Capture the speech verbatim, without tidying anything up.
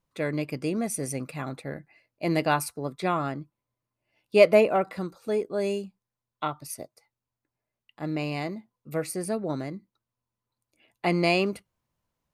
Nicodemus's encounter in the Gospel of John, yet they are completely opposite. A man versus a woman, a named